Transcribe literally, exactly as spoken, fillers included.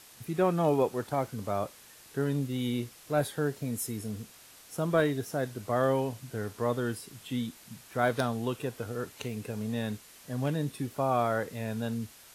If you don't know what we're talking about, during the last hurricane season, somebody decided to borrow their brother's Jeep, drive down, look at the hurricane coming in, and went in too far, and then